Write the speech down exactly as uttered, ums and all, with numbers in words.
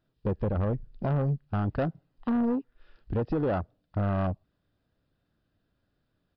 Peter, ahoj. Ahoj. Hánka. Ahoj. Priatelia, a